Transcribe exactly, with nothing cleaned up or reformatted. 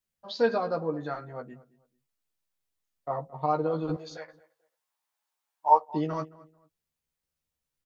सबसे ज्यादा बोली जाने वाली। आप हार जाओ जल्दी से। और तीनों